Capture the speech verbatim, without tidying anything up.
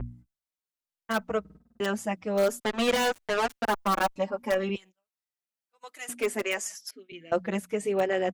Ah, propia, o sea, que vos te miras, te vas para un reflejo que va viviendo. ¿Cómo crees que sería su vida? ¿O crees que es igual a la